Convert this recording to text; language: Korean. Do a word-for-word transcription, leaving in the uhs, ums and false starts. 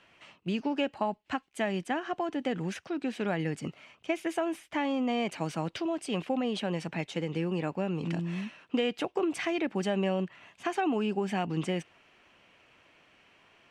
미국의 법학자이자 하버드대 로스쿨 교수로 알려진 캐스 선스타인의 저서 투머치 인포메이션에서 발췌된 내용이라고 합니다. 음. 근데 조금 차이를 보자면 사설 모의고사 문제